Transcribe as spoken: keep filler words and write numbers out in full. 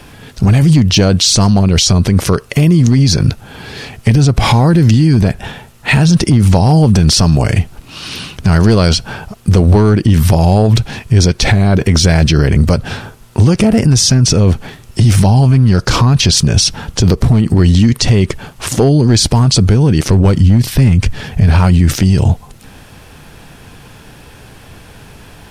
Whenever you judge someone or something for any reason, it is a part of you that hasn't evolved in some way. Now, I realize the word evolved is a tad exaggerating, but look at it in the sense of evolving your consciousness to the point where you take full responsibility for what you think and how you feel.